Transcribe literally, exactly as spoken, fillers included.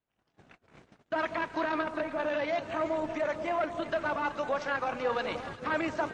तर्का कुरा मात्रै गरेर एक ठाउँमा उभिएर केवल शुद्धतावादको घोषणा गर्ने हो भने हामी